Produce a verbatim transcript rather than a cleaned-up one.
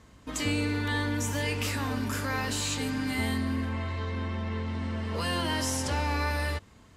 Demons, they come crashing in. Will I start?